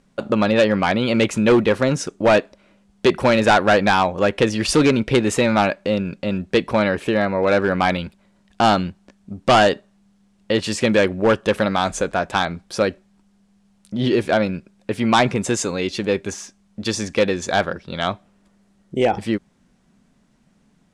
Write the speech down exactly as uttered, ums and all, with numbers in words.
the money that you're mining, it makes no difference what Bitcoin is at right now, like, because you're still getting paid the same amount in in Bitcoin or Ethereum or whatever you're mining, um but it's just gonna be like worth different amounts at that time. So like, you, if I mean if you mine consistently, it should be like this just as good as ever, you know? Yeah. If you